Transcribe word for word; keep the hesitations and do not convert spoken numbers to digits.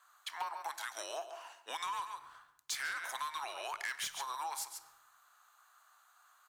십만 원권 드리고 오늘은 제 권한으로 엠씨 권한으로